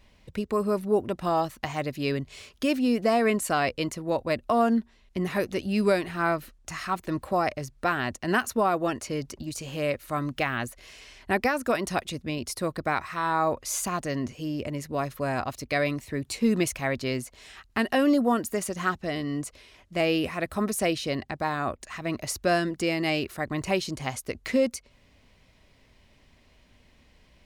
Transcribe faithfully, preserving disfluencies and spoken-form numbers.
the people who have walked the path ahead of you, and give you their insight into what went on in the hope that you won't have to have them quite as bad. And that's why I wanted you to hear from Gaz. Now, Gaz got in touch with me to talk about how saddened he and his wife were after going through two miscarriages. And only once this had happened, they had a conversation about having a sperm D N A fragmentation test that could